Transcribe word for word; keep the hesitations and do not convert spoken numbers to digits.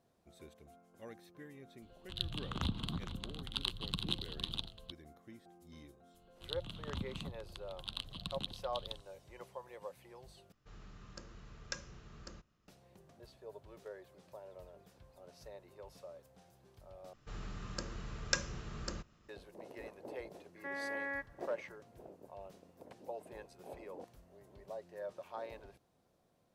systems are experiencing quicker growth and more uniform blueberries with increased yields. Drip irrigation has uh, helped us out in the uniformity of our fields. This field of blueberries we planted on a, on a sandy hillside. Uh, is would be getting the tape to be the same pressure on both ends of the field. We, we like to have the high end of the